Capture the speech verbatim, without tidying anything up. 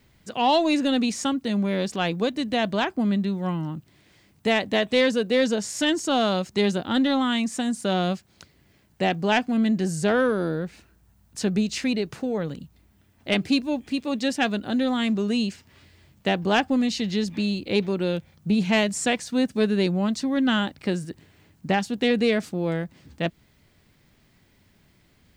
It's always going to be something where it's like, what did that black woman do wrong? That that there's a there's a sense of, there's an underlying sense of that black women deserve to be treated poorly. And people people just have an underlying belief that black women should just be able to be had sex with, whether they want to or not, because that's what they're there for. That